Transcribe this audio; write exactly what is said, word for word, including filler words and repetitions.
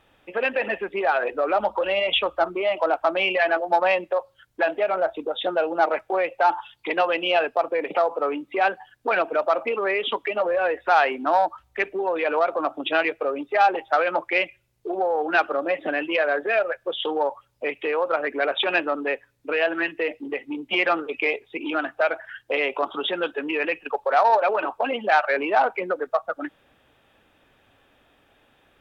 diferentes necesidades. Lo hablamos con ellos también, con la familia en algún momento, plantearon la situación de alguna respuesta que no venía de parte del Estado provincial. Bueno, pero a partir de eso, ¿qué novedades hay, no? ¿Qué pudo dialogar con los funcionarios provinciales? Sabemos que hubo una promesa en el día de ayer, después hubo este, otras declaraciones donde realmente desmintieron de que se iban a estar eh, construyendo el tendido eléctrico por ahora. Bueno, ¿cuál es la realidad? ¿Qué es lo que pasa con esto?